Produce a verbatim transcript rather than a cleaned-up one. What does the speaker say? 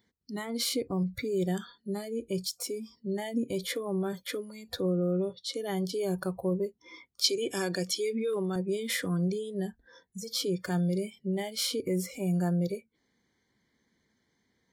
narishi omupiira nari ekiti nari ekyoma ky'omwetoorooro ky'erangi ya kakobe kiri ahagati y'ebyoma by'enshondo ina zikiikamire narishi ezihengamire.